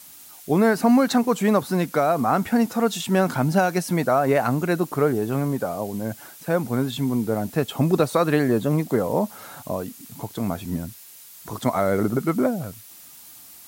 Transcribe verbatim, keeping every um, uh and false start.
오늘 선물 창고 주인 없으니까 마음 편히 털어주시면 감사하겠습니다. 예, 안 그래도 그럴 예정입니다. 오늘 사연 보내주신 분들한테 전부 다 쏴드릴 예정이고요. 어, 걱정 마시면 걱정 아